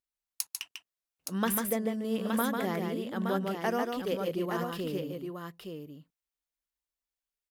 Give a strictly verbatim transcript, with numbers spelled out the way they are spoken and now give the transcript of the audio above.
macindano-inĩ ma ngari Mwangi arokire eri wa keri.